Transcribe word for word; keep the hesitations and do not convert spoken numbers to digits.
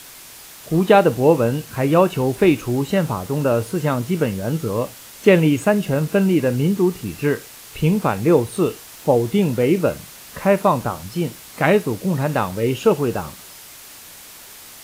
胡佳的博文还要求废除宪法中的四项基本原则，建立三权分立的民主体制，平反六四，否定维稳，开放党禁，改组共产党为社会党。